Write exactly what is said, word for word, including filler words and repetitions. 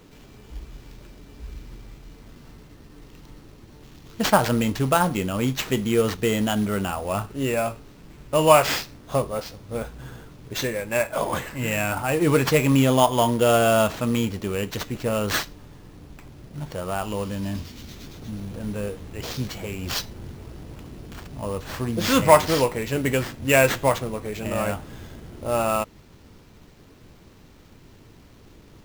This hasn't been too bad, you know. Each video's been under an hour. Yeah. Unless, unless uh, we say that now. Yeah, I, it would have taken me a lot longer for me to do it, just because. Look at that loading in, and the the heat haze, or the freeze. This is haze. Approximate location because yeah, it's approximate location. Yeah. Right. Uh,